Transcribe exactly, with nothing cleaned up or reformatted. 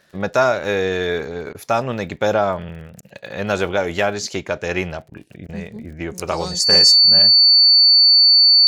Μετά ε, φτάνουν εκεί πέρα ένα ζευγάρι, ο Γιάννης και η Κατερίνα, που είναι mm-hmm. οι δύο πρωταγωνιστές. Ναι.